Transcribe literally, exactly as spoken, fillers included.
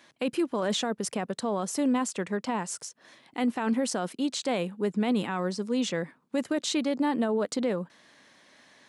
A pupil as sharp as Capitola soon mastered her tasks, and found herself each day with many hours of leisure, with which she did not know what to do.